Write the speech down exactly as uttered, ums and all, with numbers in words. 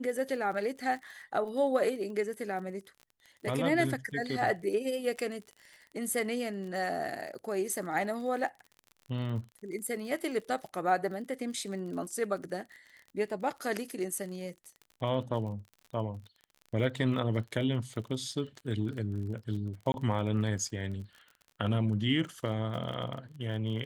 الإنجازات اللي عملتها أو هو إيه الإنجازات اللي عملته. لكن هلا أنا فاكرة لها بنفتكر. قد إيه هي كانت إنسانيا آه، كويسة معانا وهو لأ. مم. الإنسانيات اللي بتبقى بعد ما أنت تمشي من منصبك ده، بيتبقى ليك الإنسانيات. اه طبعا طبعا. ولكن انا بتكلم في قصة ال ال الحكم على الناس. يعني انا مدير، ف يعني